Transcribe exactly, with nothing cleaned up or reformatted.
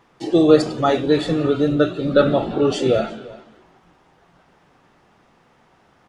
East-to-west migration within the Kingdom of Prussia.